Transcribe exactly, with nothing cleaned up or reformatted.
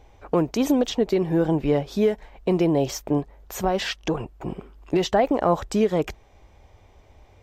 Und diesen Mitschnitt, den hören wir hier in den nächsten zwei Stunden. Wir steigen auch direkt